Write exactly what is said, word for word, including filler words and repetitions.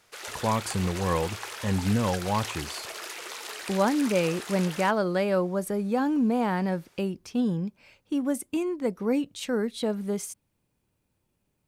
clocks in the world and no watches. One day, when Galileo was a young man of eighteen, he was in the great church of the